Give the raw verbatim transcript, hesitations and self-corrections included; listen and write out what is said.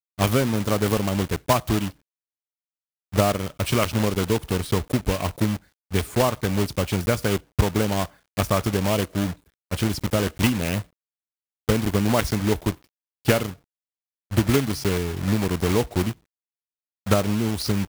Avem într-adevăr mai multe paturi, dar același număr de doctori se ocupă acum de foarte mulți pacienți. De asta e problema asta atât de mare cu acele spitale pline, pentru că nu mai sunt locuri, chiar dublându-se numărul de locuri, dar nu sunt